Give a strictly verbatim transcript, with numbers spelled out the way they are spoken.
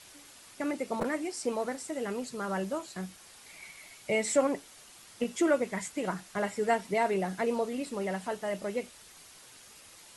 prácticamente como nadie, sin moverse de la misma baldosa. Eh, son el chulo que castiga a la ciudad de Ávila, al inmovilismo y a la falta de proyecto.